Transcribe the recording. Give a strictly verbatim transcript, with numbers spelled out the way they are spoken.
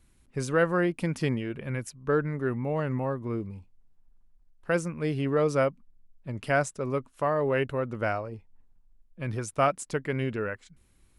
His reverie continued, and its burden grew more and more gloomy. Presently he rose up and cast a look far away toward the valley, and his thoughts took a new direction.